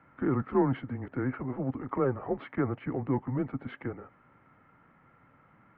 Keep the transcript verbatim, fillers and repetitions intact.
elektronische dingen tegen, bijvoorbeeld een klein handscannertje om documenten te scannen.